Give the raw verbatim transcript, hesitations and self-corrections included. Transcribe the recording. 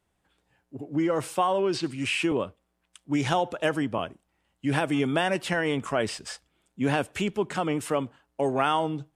We are followers of Yeshua. We help everybody. You have a humanitarian crisis. You have people coming from around